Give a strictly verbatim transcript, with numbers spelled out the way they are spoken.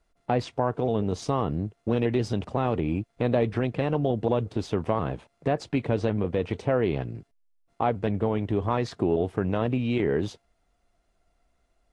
I sparkle in the sun when it isn't cloudy, and I drink animal blood to survive. That's because I'm a vegetarian. I've been going to high school for ninety years.